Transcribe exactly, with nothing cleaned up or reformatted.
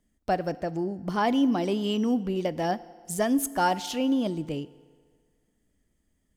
ಪರ್ವತವು ಭಾರೀ ಮಳೆಯೇನೂ ಬೀಳದ ಝನ್ಸ್ಕಾರ್ ಶ್ರೇಣಿಯಲ್ಲಿದೆ.